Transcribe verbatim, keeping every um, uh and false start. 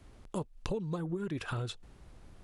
Upon my word it has.